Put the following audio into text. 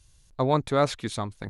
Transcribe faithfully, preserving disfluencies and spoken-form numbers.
I want to ask you something.